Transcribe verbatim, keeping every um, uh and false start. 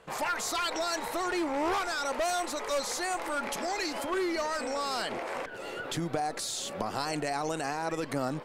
Far sideline thirty, run out of bounds at the Samford twenty-three yard line. Two backs behind Allen out of the gun.